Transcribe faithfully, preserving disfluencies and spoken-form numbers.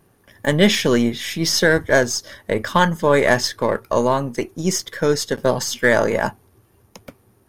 Initially, she served as a convoy escort along the east coast of Australia.